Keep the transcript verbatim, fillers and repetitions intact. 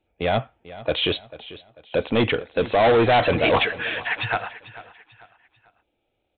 Yeah, yeah. That's just that's just that's nature. That's always happened. Nature.